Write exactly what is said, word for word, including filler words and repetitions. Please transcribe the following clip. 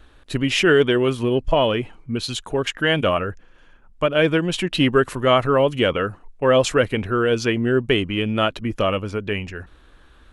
To be sure, there was little Polly, Missus Cork's granddaughter, but either Mister Tebrick forgot her altogether, or else reckoned her as a mere baby and not to be thought of as a danger.